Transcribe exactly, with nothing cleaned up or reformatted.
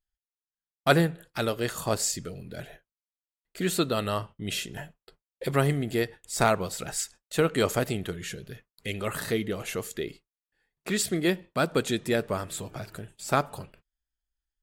آلن علاقه خاصی به اون داره. کریس و دانا میشینند. ابراهیم میگه سرباز رس، چرا قیافت اینطوری شده؟ انگار خیلی آشفته ای. کریس میگه باید با جدیت با هم صحبت کنیم. صبر کن.